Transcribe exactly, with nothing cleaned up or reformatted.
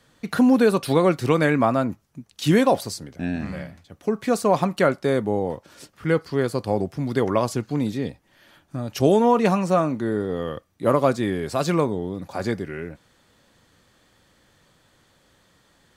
큰 무대에서 두각을 드러낼 만한 기회가 없었습니다. 음. 네. 폴 피어스와 함께 할 때 뭐 플레이오프에서 더 높은 무대에 올라갔을 뿐이지 어, 존 월이 항상 그 여러 가지 싸질러 놓은 과제들을